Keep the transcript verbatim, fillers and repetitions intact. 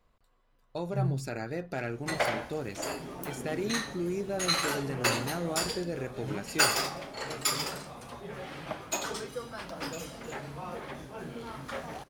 Obra mozárabe para algunos autores, estaría incluida dentro del denominado arte de repoblación.